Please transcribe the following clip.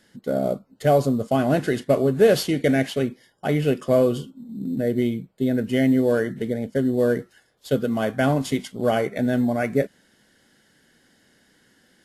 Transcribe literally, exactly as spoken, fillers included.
uh, tells them the final entries. But with this, you can actually, I usually close maybe the end of January, beginning of February, so that my balance sheet's right. And then when I get